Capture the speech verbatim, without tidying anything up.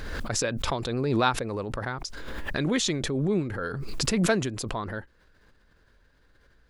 I said tauntingly, laughing a little perhaps, and wishing to wound her, to take vengeance upon her.